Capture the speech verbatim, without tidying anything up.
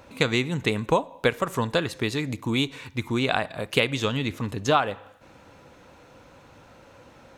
che avevi un tempo per far fronte alle spese di cui, di cui hai, che hai bisogno di fronteggiare.